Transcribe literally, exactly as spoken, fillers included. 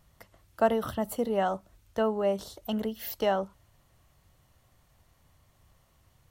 goruwchnaturiol, dywyll, enghreifftiol.